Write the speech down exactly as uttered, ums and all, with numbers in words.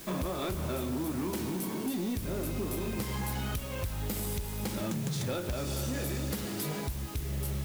사랑으로 이라도 남자답게